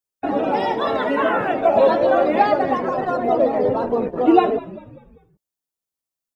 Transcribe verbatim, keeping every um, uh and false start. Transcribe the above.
Gila.